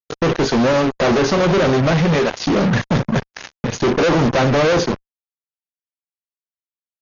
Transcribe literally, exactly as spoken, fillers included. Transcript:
porque somos, tal vez somos de la misma generación. Me estoy preguntando eso.